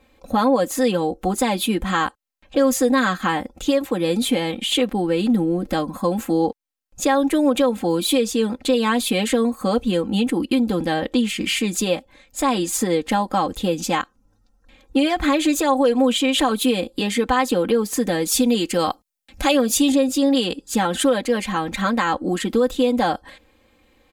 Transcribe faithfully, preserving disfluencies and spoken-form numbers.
还我自由，不再惧怕。六四呐喊，天赋人权，誓不为奴等横幅，将中共政府血腥镇压学生和平民主运动的历史事件再一次昭告天下。纽约磐石教会牧师邵俊也是八九六四的亲历者，他用亲身经历讲述了这场长达五十多天的